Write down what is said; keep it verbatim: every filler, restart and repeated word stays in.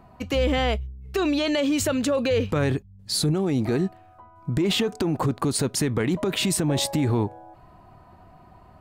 हैं, तुम ये नहीं समझोगे। पर सुनो ईगल, बेशक तुम खुद को सबसे बड़ी पक्षी समझती हो,